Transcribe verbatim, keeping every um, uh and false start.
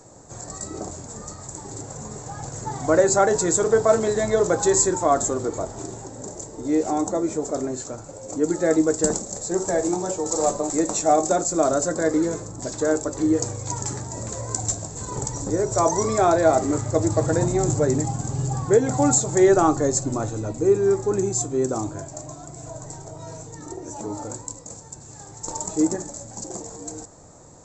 बड़े साढ़े छः सौ रुपये पर मिल जाएंगे और बच्चे सिर्फ आठ सौ रुपये पर। ये आँख का भी शो कर लें इसका, ये भी टैडी बच्चा है, सिर्फ टैडियों का शो करवाता हूँ। ये छापदार सलारा सा टैडी है, बच्चा है, पट्टी है। ये काबू नहीं आ रहे हाथ में, कभी पकड़े नहीं है उस भाई ने। बिल्कुल सफ़ेद आँख है इसकी माशाल्लाह, बिल्कुल ही सफ़ेद आँख है। ठीक है।